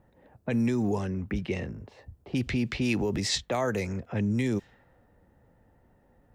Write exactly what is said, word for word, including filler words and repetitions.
a new one begins. T P P will be starting a new